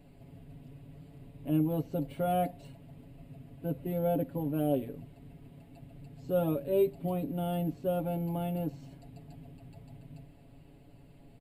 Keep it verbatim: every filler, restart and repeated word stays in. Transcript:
and we'll subtract the theoretical value. So eight point nine seven minus